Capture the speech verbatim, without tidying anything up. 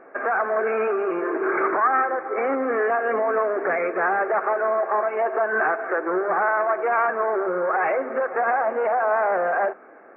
قالت إن الملوك إذا دخلوا قرية أفسدوها وجعلوا أعزة أهلها